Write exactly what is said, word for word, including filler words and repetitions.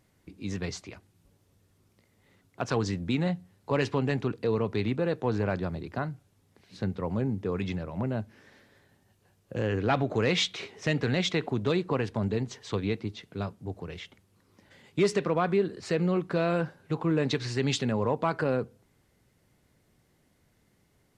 Izvestia. Ați auzit bine? Corespondentul Europei Libere, post de radio american, sunt român, de origine română, la București, se întâlnește cu doi corespondenți sovietici la București. Este probabil semnul că lucrurile încep să se miște în Europa, că